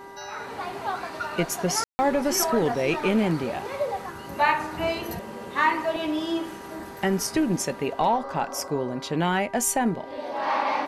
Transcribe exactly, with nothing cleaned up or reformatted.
It's the start of a school day in India. Back straight, hands on your knees. And students at the Alcott School in Chennai assemble.